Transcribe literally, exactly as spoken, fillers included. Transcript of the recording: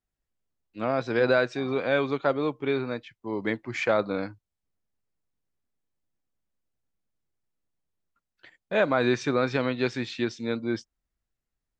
Nossa, é verdade. Você usou, é, usou cabelo preso, né? Tipo, bem puxado, né? É, mas esse lance realmente de assistir assim, né,